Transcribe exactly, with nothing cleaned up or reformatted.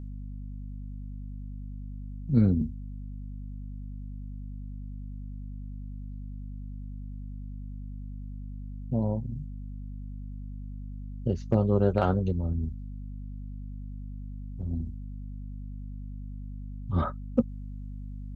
음, 어, 에스파 노래를 아는 게 많이, 음, 아,